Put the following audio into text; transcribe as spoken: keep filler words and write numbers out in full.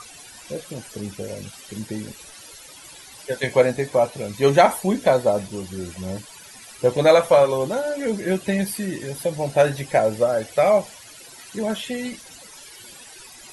Eu tenho uns trinta anos, trinta e um. Eu tenho quarenta e quatro anos. E eu já fui casado duas vezes, né? Então quando ela falou, não, eu, eu tenho esse, essa vontade de casar e tal, eu achei